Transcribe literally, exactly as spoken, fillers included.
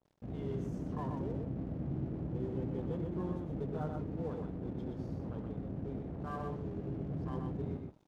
is humble. And then it goes to the dotted point, which is like a eight thousand something.